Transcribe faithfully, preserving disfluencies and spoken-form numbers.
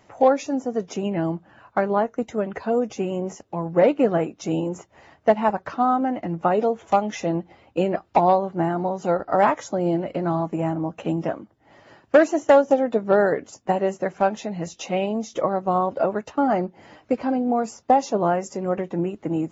portions of the genome are likely to encode genes or regulate genes that have a common and vital function in all of mammals, or, or actually in, in all the animal kingdom, versus those that are diverged, that is, their function has changed or evolved over time, becoming more specialized in order to meet the needs